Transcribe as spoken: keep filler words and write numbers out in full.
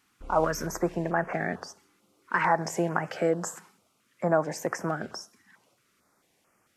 I wasn't speaking to my parents. I hadn't seen my kids in over six months.